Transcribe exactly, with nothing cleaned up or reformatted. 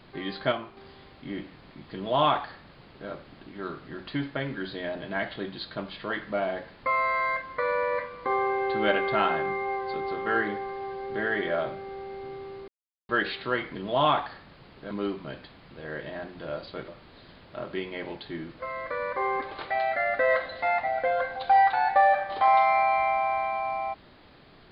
You just come, you you can lock uh, your your two fingers in and actually just come straight back two at a time. So it's a very very uh, very straight and lock uh, movement there, and uh, so uh, being able to